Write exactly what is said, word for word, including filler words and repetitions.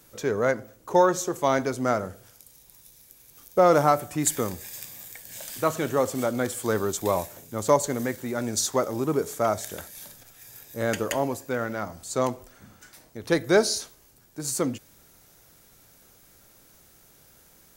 Two, right? Coarse or fine, doesn't matter. About a half a teaspoon. That's going to draw out some of that nice flavor as well. You know, it's also going to make the onions sweat a little bit faster. And they're almost there now. So, I'm going to take this. This is some